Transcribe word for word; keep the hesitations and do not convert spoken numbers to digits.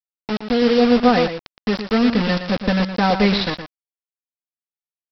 Lady of Light, His brokenness has been a salvation.